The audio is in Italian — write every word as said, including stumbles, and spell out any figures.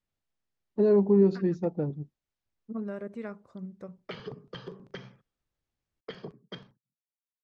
ed ero curioso di sapere. Allora, ti racconto.